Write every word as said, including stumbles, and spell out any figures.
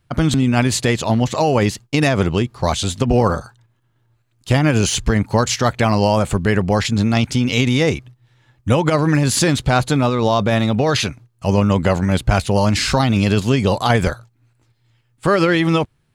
happens in the United States almost always inevitably crosses the border. Canada's Supreme Court struck down a law that forbade abortions in nineteen eighty-eight. No government has since passed another law banning abortion, although no government has passed a law enshrining it as legal either. Further, even though